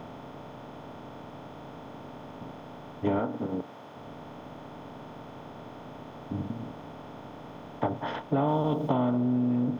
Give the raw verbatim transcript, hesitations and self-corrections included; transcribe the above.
เยอะครับแล้วตอน